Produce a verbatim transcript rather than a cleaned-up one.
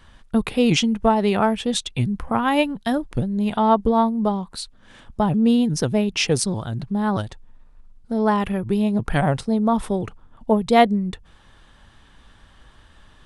occasioned by the artist in prying open the oblong box by means of a chisel and mallet, the latter being apparently muffled or deadened.